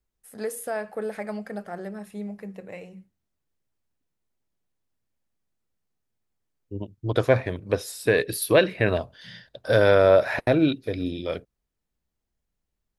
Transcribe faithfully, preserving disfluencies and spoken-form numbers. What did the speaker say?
لسه كل حاجة ممكن اتعلمها فيه ممكن تبقى ايه. متفهم، بس السؤال هنا، آه، هل